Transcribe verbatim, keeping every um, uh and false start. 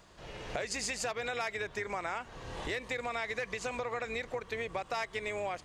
I C C ಸಭೆನಲ್ಲಿ ಆಗಿದೆ ತೀರ್ಮಾನ. ಏನು ತೀರ್ಮಾನ ಆಗಿದೆ? ಡಿಸೆಂಬರ್ ಒಳಗಡೆ ನೀರು ಕೊಡ್ತೀವಿ, ಭತ್ತ ಹಾಕಿ ನೀವು ಅಷ್ಟೇ